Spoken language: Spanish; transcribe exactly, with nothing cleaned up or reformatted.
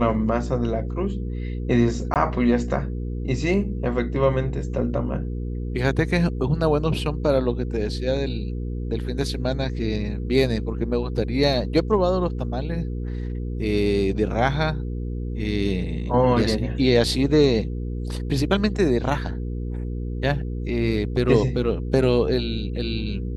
masa de la cruz y dices, ah, pues ya está. Y sí, efectivamente está el tamal. Fíjate que es es una buena opción para lo que te decía del, del fin de semana que viene, porque me gustaría, yo he probado los tamales eh, de raja eh, Oh, y ya, así, ya. y así de, principalmente de raja, ¿ya? Eh, Sí, pero, sí. pero, pero el, el,